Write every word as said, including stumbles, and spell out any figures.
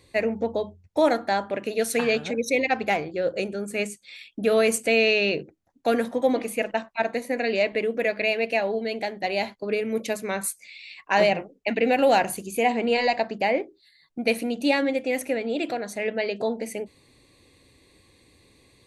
ser un poco corta, porque yo soy, de hecho, Ajá. yo soy de la capital, yo, entonces, yo, este, conozco como que ciertas partes en realidad de Perú, pero créeme que aún me encantaría descubrir muchas más. A ver, Ujú. en primer lugar, si quisieras venir a la capital, definitivamente tienes que venir y conocer el malecón que se